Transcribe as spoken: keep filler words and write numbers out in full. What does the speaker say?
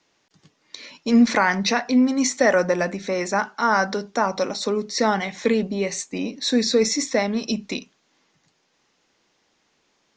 In Francia il Ministero della Difesa ha adottato la soluzione FreeBSD sui suoi sistemi I T.